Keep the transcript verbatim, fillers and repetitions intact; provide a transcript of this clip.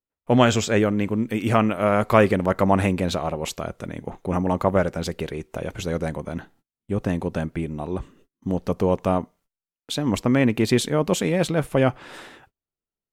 omaisuus ei ole niin kuin ihan äh, kaiken vaikka oman henkensä arvosta, että niin kuin, kunhan mulla on kavereita, niin sekin riittää ja pystytään jotenkuten, jotenkuten pinnalla. Mutta tuota, semmoista meininkiä, siis joo, tosi jees leffa ja